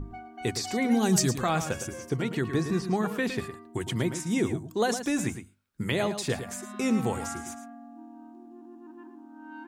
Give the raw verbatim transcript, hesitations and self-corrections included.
It streamlines your processes to make your business more efficient, which makes you less busy. Mail checks, invoices.